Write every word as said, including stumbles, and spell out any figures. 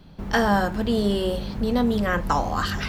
เอ่อพอดีนี่น่ะมีงานต่ออะค่ะ